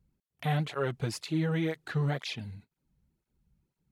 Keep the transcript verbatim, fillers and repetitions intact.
Anteroposterior correction.